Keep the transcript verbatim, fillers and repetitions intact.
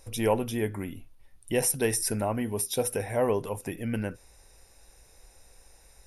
geology agree: yesterday's tsunami was just a herald of the imminent